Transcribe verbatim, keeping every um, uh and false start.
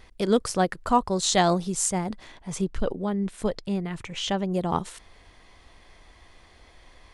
"It looks like a cockle shell," he said, as he put one foot in after shoving it off.